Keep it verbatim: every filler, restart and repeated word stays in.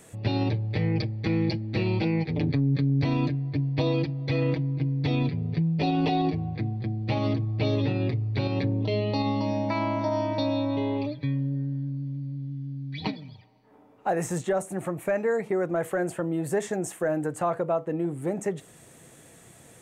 Hi, this is Justin from Fender, here with my friends from Musicians Friend to talk about the new vintage